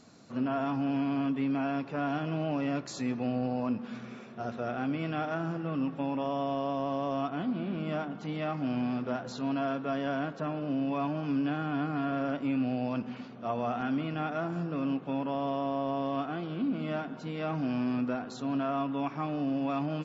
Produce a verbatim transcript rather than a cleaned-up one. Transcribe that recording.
أَخَذْنَاهُم بِمَا كَانُوا يَكْسِبُونَ أَفَأَمِنَ أَهْلُ الْقُرَىٰ أَن يَأْتِيَهُم بَأْسُنَا بَيَاتًا وَهُمْ نَائِمُونَ أَوَأَمِنَ أَهْلُ الْقُرَىٰ أَن يَأْتِيَهُم بَأْسُنَا ضُحًى وَهُمْ